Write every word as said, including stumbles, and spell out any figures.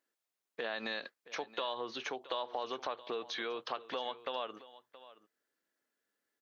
Yani çok daha hızlı, çok daha fazla takla atıyor. Takla makla vardı.